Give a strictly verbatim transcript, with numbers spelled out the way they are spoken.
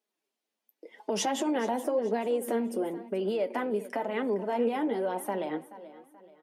Osasun arazo ugari izan zuen, begietan, bizkarrean, urdailean edo azalean.